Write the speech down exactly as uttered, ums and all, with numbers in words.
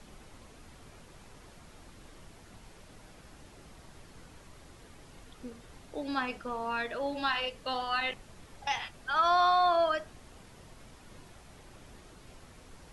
Oh my god, oh my god. Oh,